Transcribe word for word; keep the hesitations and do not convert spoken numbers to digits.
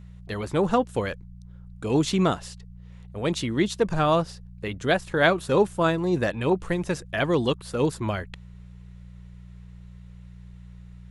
There was no help for it. Go she must. And when she reached the palace, they dressed her out so finely that no princess ever looked so smart.